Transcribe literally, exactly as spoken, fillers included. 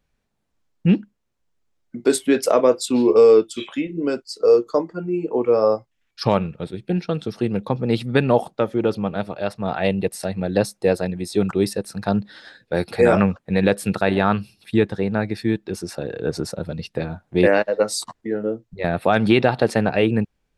Hm? Bist du jetzt aber zu, äh, zufrieden mit äh, Company oder? Schon, also ich bin schon zufrieden mit Company. Ich bin auch dafür, dass man einfach erstmal einen, jetzt sag ich mal, lässt, der seine Vision durchsetzen kann. Weil, keine Ja, Ahnung, in den letzten drei Jahren vier Trainer geführt, das ist halt, das ist einfach nicht der Weg. ja, ja, das ist zu viel, ne? Ja, vor allem jeder hat halt seine eigenen